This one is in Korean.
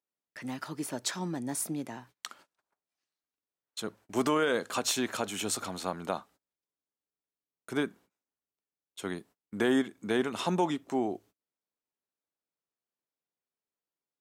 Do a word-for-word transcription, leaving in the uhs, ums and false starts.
그날 거기서 처음 만났습니다. 저 무도회 같이 가주셔서 감사합니다. 근데 저기 내일 내일은 한복 입고